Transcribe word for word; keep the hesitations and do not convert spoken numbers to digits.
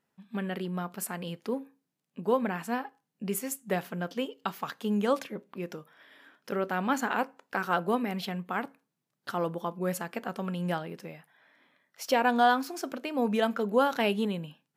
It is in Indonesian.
menerima pesan itu, gue merasa this is definitely a fucking guilt trip gitu. Terutama saat kakak gue mention part kalau bokap gue sakit atau meninggal gitu ya. Secara gak langsung seperti mau bilang ke gue kayak gini nih,